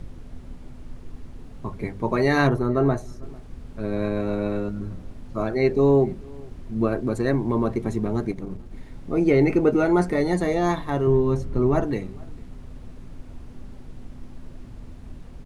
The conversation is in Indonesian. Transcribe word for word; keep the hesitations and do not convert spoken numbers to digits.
Oke, pokoknya harus nonton Mas. Eh, soalnya itu buat buat saya memotivasi banget gitu. Oh iya, ini kebetulan Mas kayaknya saya harus keluar deh.